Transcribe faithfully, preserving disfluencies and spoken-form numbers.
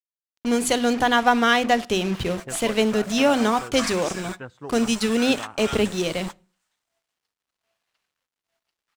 Non si allontanava mai dal tempio, servendo Dio notte e giorno, con digiuni e preghiere.